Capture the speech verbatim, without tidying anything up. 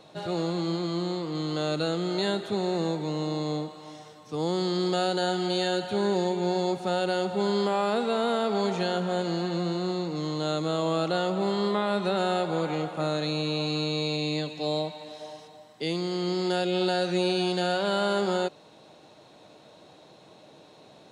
ثم لم يتوبوا ثم لم يتوبوا فلهم عذاب جهنم ولهم عذاب الحريق. إن الذين آمنوا